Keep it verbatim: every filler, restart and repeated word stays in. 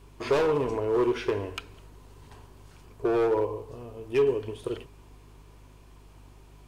Обжалование моего решения по делу административного.